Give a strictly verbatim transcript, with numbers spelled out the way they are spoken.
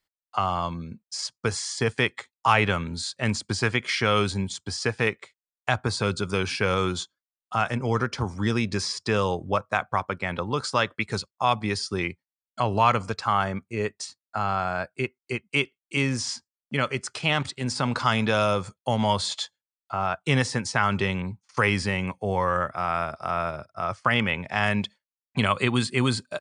um, specific items and specific shows and specific episodes of those shows uh, in order to really distill what that propaganda looks like, because obviously a lot of the time it uh, it it it is, you know, it's camped in some kind of almost uh, innocent sounding phrasing or uh, uh, uh, framing. And, you know, it was it was